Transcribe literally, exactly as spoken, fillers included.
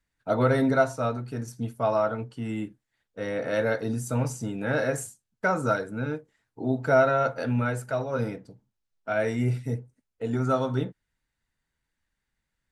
Agora é engraçado que eles me falaram que é, era, eles são assim, né? É, casais, né? O cara é mais calorento. Aí ele usava bem